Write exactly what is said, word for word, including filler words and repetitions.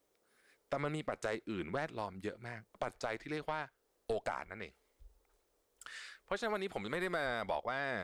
แต่มันมีปัจจัยอื่นแวดล้อมเยอะมากปัจจัยที่เรียกว่าโอกาสนั่นเองเพราะฉะนั้นวันนี้ผมไม่ได้มาบอกว่า